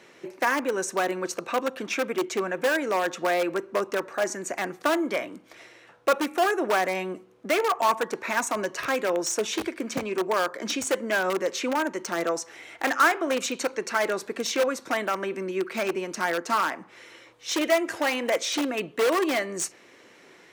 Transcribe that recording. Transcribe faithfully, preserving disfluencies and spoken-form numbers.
A fabulous wedding, which the public contributed to in a very large way with both their presence and funding. But before the wedding, they were offered to pass on the titles so she could continue to work, and she said no, that she wanted the titles. And I believe she took the titles because she always planned on leaving the U K the entire time. She then claimed that she made billions